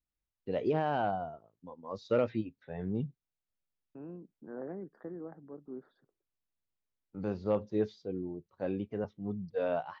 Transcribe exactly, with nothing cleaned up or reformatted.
تلاقيها م- مأثرة فيك، فاهمني؟ مم. الأغاني بتخلي الواحد برضه يفصل. بالظبط، يفصل وتخليه كده في مود